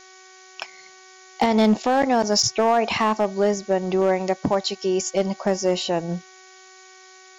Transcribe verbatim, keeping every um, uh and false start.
An inferno destroyed half of Lisbon during the Portuguese Inquisition.